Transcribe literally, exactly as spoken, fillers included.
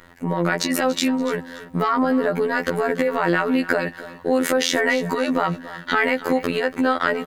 मोगाची जावची म्हूण वामन रघुनाथ वर्दे वालावलीकर उर्फ शणै गोंयबाब हाणें खूब यत्न आनी